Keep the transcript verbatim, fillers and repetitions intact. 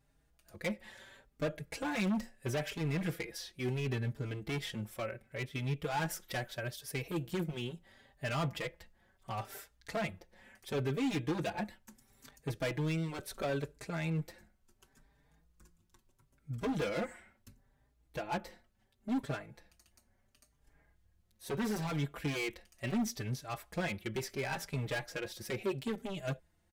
Okay, but the client is actually an interface. You need an implementation for it, right? You need to ask JAX-Status to say, hey, give me an object of client. So the way you do that is by doing what's called a client builder dot new client. So this is how you create an instance of client. You're basically asking JAX-Status to say, hey, give me a